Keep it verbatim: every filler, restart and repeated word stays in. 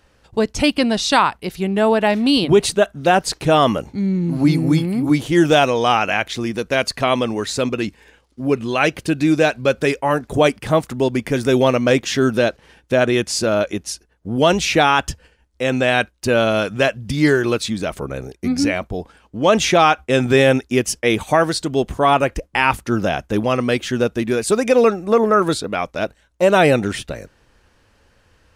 with taking the shot, if you know what I mean. Which that that's common. Mm-hmm. We we we hear that a lot, actually, that that's common where somebody would like to do that, but they aren't quite comfortable because they want to make sure that that it's uh, it's one shot and that uh, that deer, let's use that for an example, mm-hmm. one shot and then it's a harvestable product after that. They want to make sure that they do that. So they get a little, little nervous about that, and I understand.